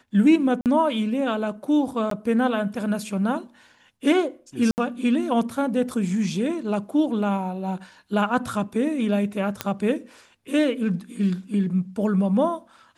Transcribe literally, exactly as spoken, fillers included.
Lui, maintenant, il est à la Cour euh, pénale internationale et C'est il, ça. va- il est en train d'être jugé. La Cour l'a l'a- l'a attrapé, il a été attrapé et il, il- il- pour le moment,